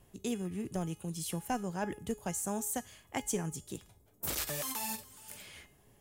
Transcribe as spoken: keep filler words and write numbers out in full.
qui évolue dans les conditions favorables de croissance, a-t-il indiqué.